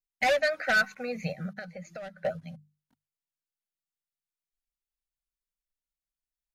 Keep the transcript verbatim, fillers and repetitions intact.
Havencroft Museum of Historic Buildings.